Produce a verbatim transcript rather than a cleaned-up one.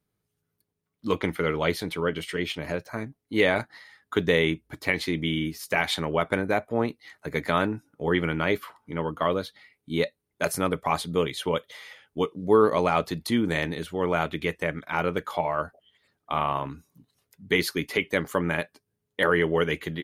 looking for their license or registration ahead of time? Yeah. Could they potentially be stashing a weapon at that point, like a gun or even a knife, you know, regardless? Yeah, that's another possibility. So what, what we're allowed to do then is we're allowed to get them out of the car, um, basically take them from that area where they could